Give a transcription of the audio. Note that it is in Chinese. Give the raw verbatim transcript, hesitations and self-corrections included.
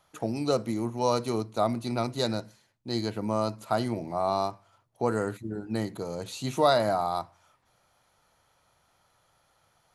虫子，比如说就咱们经常见的那个什么蚕蛹啊，或者是那个蟋蟀啊，